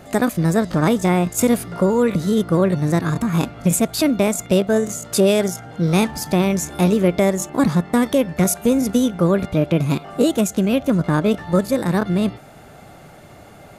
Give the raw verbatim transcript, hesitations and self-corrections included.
तरफ नजर दौड़ाई जाए सिर्फ गोल्ड ही गोल्ड नजर आता है। Reception desk, tables, chairs, lamp stands, elevators और हत्ता के डस्टबिन भी गोल्ड प्लेटेड हैं। एक एस्टिमेट के मुताबिक बुर्ज अल अरब में